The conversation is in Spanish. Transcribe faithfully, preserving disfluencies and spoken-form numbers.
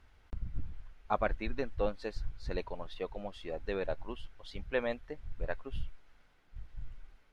A partir de entonces se le conoció como ciudad de Veracruz o simplemente Veracruz.